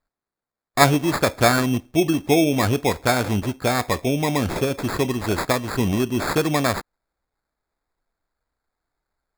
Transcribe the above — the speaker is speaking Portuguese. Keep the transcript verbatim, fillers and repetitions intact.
A revista Time publicou uma reportagem de capa com uma manchete sobre os Estados Unidos ser uma nação